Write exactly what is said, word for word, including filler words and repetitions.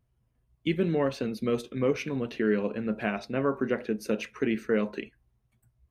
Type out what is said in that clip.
Even Morrison's most emotional material in the past never projected such pretty frailty.